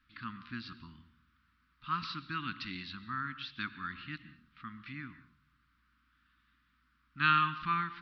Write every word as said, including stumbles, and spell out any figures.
become visible. Possibilities emerge that were hidden from view. Now, far